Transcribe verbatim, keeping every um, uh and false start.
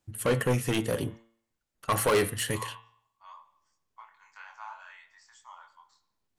فاي كراي ثري تقريبا او فايف مش فاكر.